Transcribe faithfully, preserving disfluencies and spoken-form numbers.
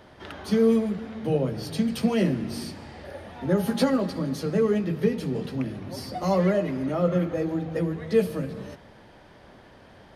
Two boys, two twins. And they were fraternal twins, so they were individual twins already, you know, they, they were they were different.